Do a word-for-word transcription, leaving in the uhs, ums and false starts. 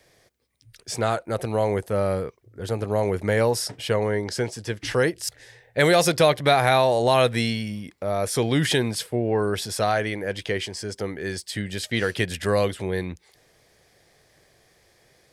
It's not nothing wrong with uh, there's nothing wrong with males showing sensitive traits. And we also talked about how a lot of the uh, solutions for society and education system is to just feed our kids drugs when